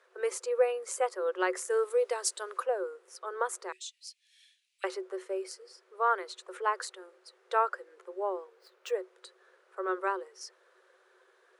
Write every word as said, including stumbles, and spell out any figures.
A misty rain settled like silvery dust on clothes, on mustaches, wetted the faces, varnished the flagstones, darkened the walls, dripped from umbrellas.